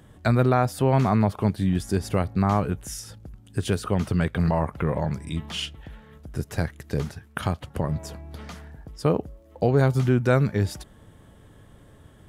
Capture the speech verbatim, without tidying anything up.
And the last one, I'm not going to use this right now. It's it's just going to make a marker on each detected cut point. So all we have to do then is